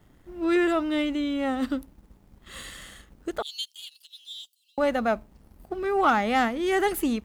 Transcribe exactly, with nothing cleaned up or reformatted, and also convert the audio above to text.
อุ้ยทำไงดีอ่ะคือตอนนี้เว้ยแต่แบบกูไม่ไหวอ่ะเฮียทั้งสี่